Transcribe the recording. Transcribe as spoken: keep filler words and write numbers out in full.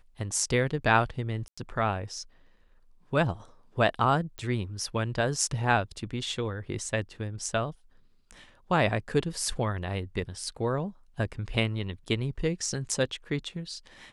and stared about him in surprise. "Well, what odd dreams one does have, to be sure," he said to himself. "Why, I could have sworn I had been a squirrel, a companion of guinea pigs and such creatures,